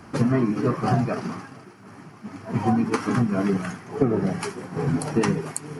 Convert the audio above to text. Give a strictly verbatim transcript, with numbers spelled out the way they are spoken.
前面有一个合同表嘛，就是那个合同表里面，对不对？对。